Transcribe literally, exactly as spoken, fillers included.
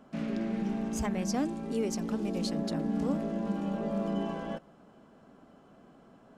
삼 회전, 이 회전 컨비네이션 점프,